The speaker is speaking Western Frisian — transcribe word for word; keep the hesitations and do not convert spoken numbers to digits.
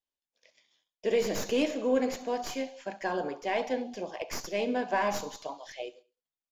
Der is in skeafergoedingspótsje foar kalamiteiten troch ekstreme waarsomstannichheden.